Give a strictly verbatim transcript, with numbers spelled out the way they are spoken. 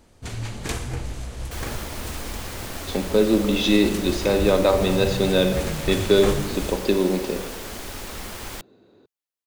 Ils ne sont pas obligés de servir l'armée nationale, mais peuvent se porter volontaires.